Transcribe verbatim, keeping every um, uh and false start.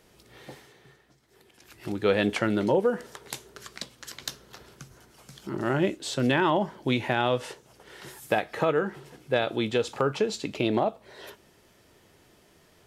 And we go ahead and turn them over. All right, so now we have that cutter that we just purchased. It came up.